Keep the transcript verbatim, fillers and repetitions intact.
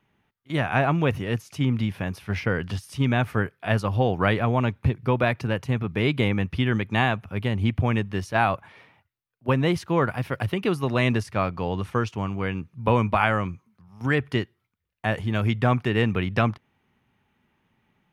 Yeah, I, I'm with you. It's team defense for sure. Just team effort as a whole, right? I want to p- go back to that Tampa Bay game, and Peter McNabb, again, he pointed this out. When they scored, I, I think it was the Landeskog goal, the first one, when Bowen Byram ripped it, at, you know, he dumped it in, but he dumped